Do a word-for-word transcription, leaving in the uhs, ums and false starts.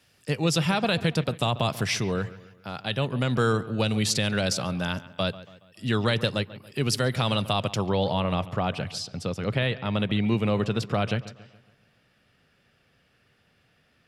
It was a habit I picked up at Thoughtbot for sure. Uh, I don't remember when we standardized on that, but you're right that like it was very common on Thoughtbot to roll on and off projects. And so it's like, okay, I'm going to be moving over to this project.